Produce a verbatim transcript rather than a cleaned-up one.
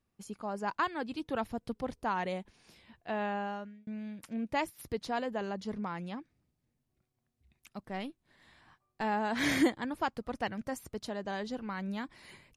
cosa. Hanno addirittura fatto portare uh, un test speciale dalla Germania, ok? Uh, hanno fatto portare un test speciale dalla Germania